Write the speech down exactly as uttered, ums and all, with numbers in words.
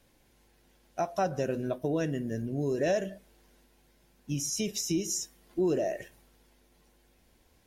Aqader n leqwanen n wurar yessifsis urar.